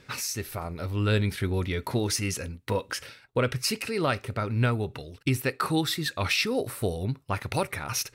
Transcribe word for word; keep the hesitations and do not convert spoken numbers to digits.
massive fan of learning through audio courses and books. What I particularly like about Knowable is that courses are short form, like a podcast,